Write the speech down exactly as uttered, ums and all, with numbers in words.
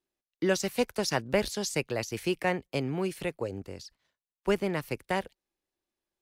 Los efectos adversos se clasifican en muy frecuentes. Pueden afectar